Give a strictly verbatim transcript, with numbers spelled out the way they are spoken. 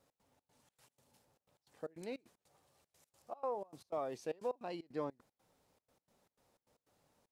It's pretty neat. Oh, I'm sorry, Sable. How you doing?